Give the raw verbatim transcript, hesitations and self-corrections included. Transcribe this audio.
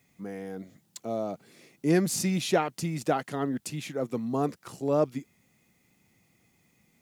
man. Uh, M C shop tees dot com, your T-shirt of the month club. The